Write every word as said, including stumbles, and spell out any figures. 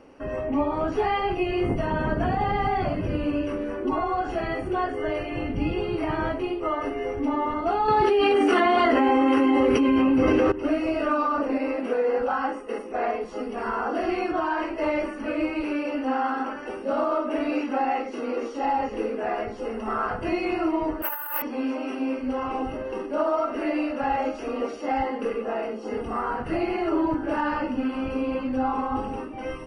Може із далекі, може змерзли біля вікон, молоді зелені. Пироги вилазьте з печі, наливайтесь вина. Добрий вечір, щедрий вечір, мати Україно. Добрий вечір, щедрий вечір, мати Україно.